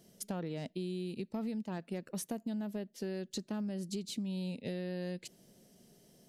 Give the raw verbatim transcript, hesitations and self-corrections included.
historię. I, i powiem tak, jak ostatnio nawet czytamy z dziećmi